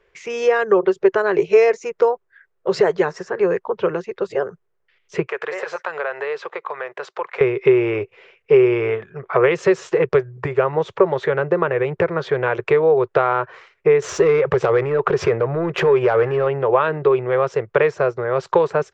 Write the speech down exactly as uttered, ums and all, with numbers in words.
policía, no respetan al ejército, o sea, ya se salió de control la situación. Sí, qué tristeza tan grande eso que comentas porque eh, eh, a veces, eh, pues digamos, promocionan de manera internacional que Bogotá es, eh, pues ha venido creciendo mucho y ha venido innovando y nuevas empresas, nuevas cosas,